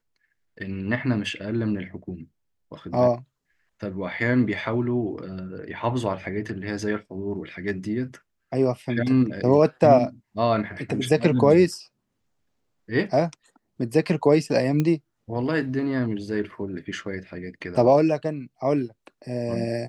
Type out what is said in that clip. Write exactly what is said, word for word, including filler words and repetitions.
ان احنا مش اقل من الحكومه، واخد بالك. اه. طب واحيانا بيحاولوا آه، يحافظوا على الحاجات اللي هي زي الحضور والحاجات ديت، ايوه فهمتك. عشان طب هو انت يكون اه إن انت احنا مش بتذاكر اقل من كويس؟ ايه. ها؟ بتذاكر كويس الايام دي؟ والله الدنيا مش زي الفل في شويه حاجات كده طب اه. اقول لك انا اقول لك آه